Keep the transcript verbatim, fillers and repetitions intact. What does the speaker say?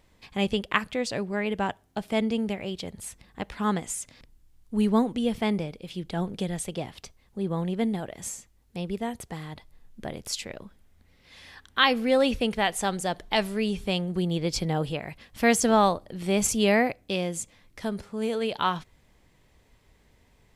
And I think actors are worried about offending their agents. I promise. We won't be offended if you don't get us a gift. We won't even notice. Maybe that's bad, but it's true. I really think that sums up everything we needed to know here. First of all, this year is completely off